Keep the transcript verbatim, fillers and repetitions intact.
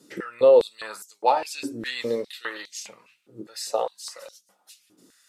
Pure knows me as the wisest being in creation, the sun said.